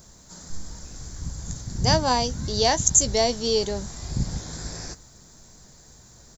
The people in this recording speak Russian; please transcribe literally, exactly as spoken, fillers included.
давай я в тебя верю